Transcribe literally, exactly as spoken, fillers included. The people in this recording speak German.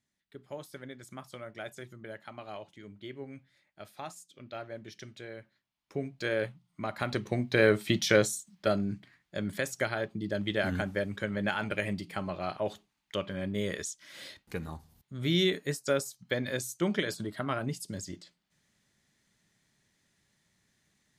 gepostet, wenn ihr das macht, sondern gleichzeitig wird mit der Kamera auch die Umgebung erfasst und da werden bestimmte Punkte, markante Punkte, Features dann ähm, festgehalten, die dann wiedererkannt mhm. werden können, wenn eine andere Handykamera auch dort in der Nähe ist. Genau. Wie ist das, wenn es dunkel ist und die Kamera nichts mehr sieht?